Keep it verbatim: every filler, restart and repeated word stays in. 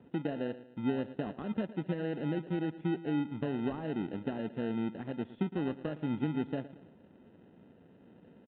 together yourself. I'm pescatarian, and they cater to a variety of dietary needs. I had the super refreshing ginger chef